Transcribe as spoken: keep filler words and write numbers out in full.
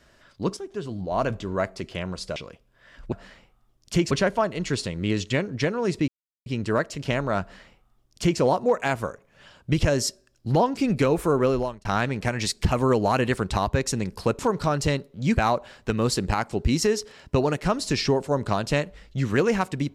Looks like there's a lot of direct-to-camera stuff, actually. Takes, which I find interesting because gen- generally speaking, direct-to-camera takes a lot more effort because long can go for a really long time and kind of just cover a lot of different topics, and then clip form content, you out the most impactful pieces. But when it comes to short form content, you really have to be